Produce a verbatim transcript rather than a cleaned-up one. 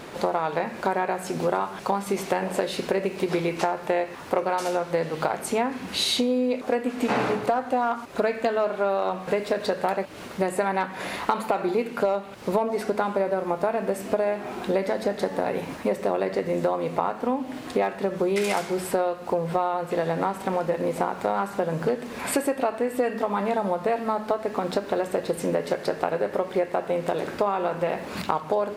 electorale, care ar asigura consistență și predictibilitate programelor de educație și predictibilitatea proiectelor de cercetare. De asemenea, am stabilit că vom discuta în perioada următoare despre legea cercetării. Este o lege din două mii patru, ea ar trebui adusă cumva în zilele noastre, modernizată, astfel încât să se trateze într-o manieră modernă toate conceptele astea ce țin de cercetare, de proprietate intelectuală, de aport.